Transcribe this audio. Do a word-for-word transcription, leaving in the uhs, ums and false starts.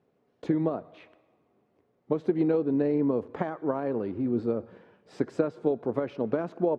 Too much. Most of you know the name of Pat Riley. He was a successful professional basketball